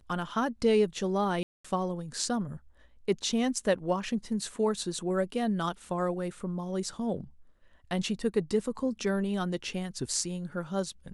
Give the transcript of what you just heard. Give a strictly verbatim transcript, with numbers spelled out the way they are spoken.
On a hot day of July following summer, it chanced that Washington's forces were again not far away from Molly's home, and she took a difficult journey on the chance of seeing her husband.